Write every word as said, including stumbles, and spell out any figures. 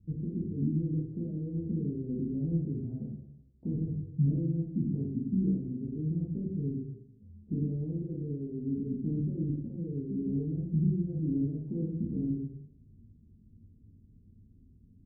Esto que estoy diciendo creo que deberíamos dejar cosas buenas y positivas. Entonces, no sé, pues si lo vemos desde, desde el punto de vista de, de buenas vibras y buenas cosas y como